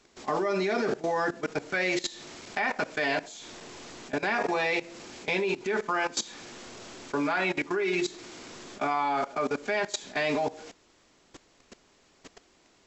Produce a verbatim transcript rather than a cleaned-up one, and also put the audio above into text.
I'll run the other board with the face at the fence, and that way any difference from ninety degrees uh, of the fence angle